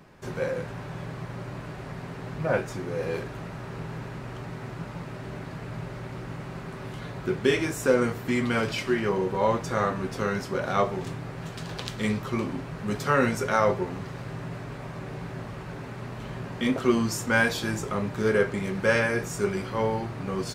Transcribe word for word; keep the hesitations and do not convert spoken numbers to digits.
Too bad. Not too bad. The biggest selling female trio of all time returns with album include returns album includes smashes I'm Good at Being Bad, Silly Ho, No